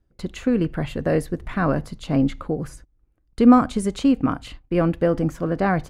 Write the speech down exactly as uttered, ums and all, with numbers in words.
to truly pressure those with power to change course. Do marches achieve much beyond building solidarity